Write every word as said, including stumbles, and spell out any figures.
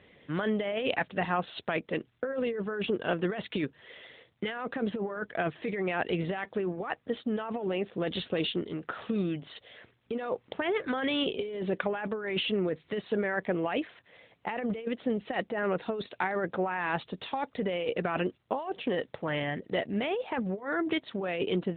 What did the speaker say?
Monday after the House spiked an earlier version of the rescue. Now comes the work of figuring out exactly what this novel-length legislation includes. You know, Planet Money is a collaboration with This American Life. Adam Davidson sat down with host Ira Glass to talk today about an alternate plan that may have wormed its way into